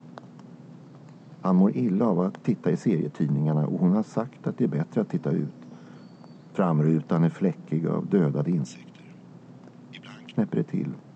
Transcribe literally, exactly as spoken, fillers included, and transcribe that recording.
Han mår illa av att titta i serietidningarna och hon har sagt att det är bättre att titta ut. Framrutan är fläckig av dödade insekter. Ibland knäpper det till